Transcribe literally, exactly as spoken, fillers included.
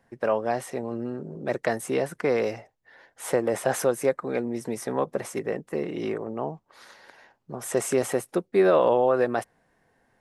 drogas en un- mercancías que se les asocia con el mismísimo presidente y uno no sé si es estúpido o demasiado.